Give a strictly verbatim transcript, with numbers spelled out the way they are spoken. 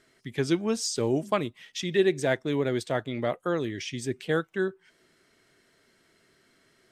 because it was so funny. She did exactly what I was talking about earlier. She's a character